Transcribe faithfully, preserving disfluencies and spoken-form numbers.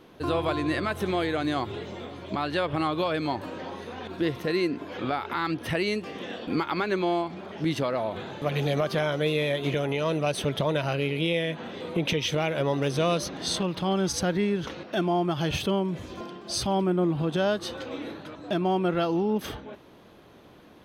رضا ولی نعمت ما ایرانی‌ها، ملجأ و پناهگاه ما، بهترین و امن‌ترین مأمن ما بیچاره ها. ولی نعمت همه ایرانیان و سلطان حقیقی این کشور امام رضاست. سلطان سریر، امام هشتم، سامن الحجج، امام رؤوف،